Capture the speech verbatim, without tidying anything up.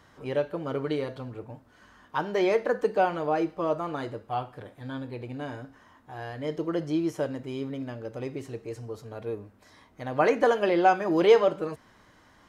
இறக்கம் மறுபடியும் ஏற்றம் இருக்கும். அந்த ஏற்றத்துக்கான வாய்ப்பாக தான் நான் இதை பார்க்குறேன். என்னென்னு கேட்டிங்கன்னா, நேற்று கூட ஜிவி சார் நேற்று ஈவினிங் நாங்கள் தொலைபேசியில் பேசும்போது சொன்னார், எனக்கு வலைத்தளங்கள் எல்லாமே ஒரே வார்த்தை தான்,